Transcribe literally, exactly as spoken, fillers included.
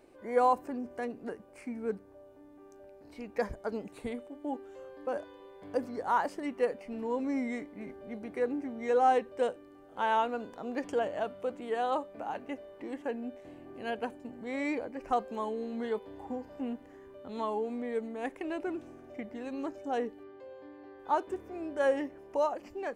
They often think that she would, she just isn't capable, but if you actually get to know me, you, you, you begin to realise that I am, I'm, I'm just like everybody else, but I just do things in a different way. I just have my own way of coping and my own way of mechanism to dealing with life. I've just been very fortunate